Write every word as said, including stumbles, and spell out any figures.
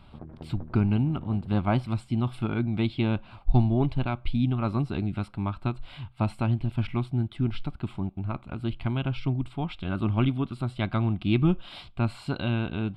zu gönnen. Und wer weiß, was die noch für irgendwelche Hormontherapien oder sonst irgendwie was gemacht hat, was da hinter verschlossenen Türen stattgefunden hat. Also ich kann mir das schon gut vorstellen. Also in Hollywood ist das ja gang und gäbe, dass äh,